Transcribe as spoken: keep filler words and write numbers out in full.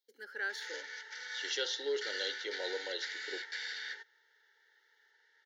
Хорошо. Сейчас сложно найти маломальский труп.